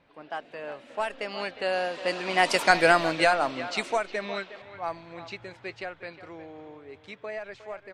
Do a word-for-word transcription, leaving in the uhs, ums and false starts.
Contat foarte mult pentru mine acest campionat mondial, am muncit foarte mult, am muncit în special pentru echipă, iarăși foarte